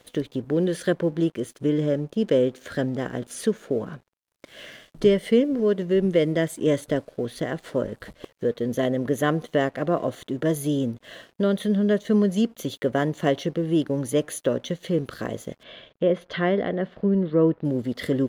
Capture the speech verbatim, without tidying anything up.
Durch die Bundesrepublik ist Wilhelm die Welt fremder als zuvor. Der Film wurde Wim Wenders erster großer Erfolg, wird in seinem Gesamtwerk aber oft übersehen. neunzehnhundertfünfundsiebzig gewann Falsche Bewegung sechs deutsche Filmpreise. Er ist Teil einer frühen Road-Movie-Trilogie